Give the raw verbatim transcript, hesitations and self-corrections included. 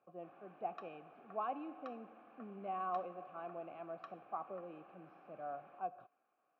for decades. Why do you think now is a time when Amherst can properly consider a